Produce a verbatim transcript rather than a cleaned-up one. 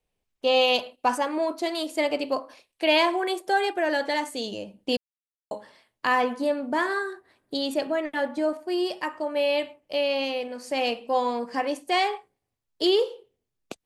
Que pasa mucho en Instagram, que tipo, creas una historia pero la otra la sigue. Alguien va y dice, bueno, yo fui a comer, eh, no sé, con Harry Styles y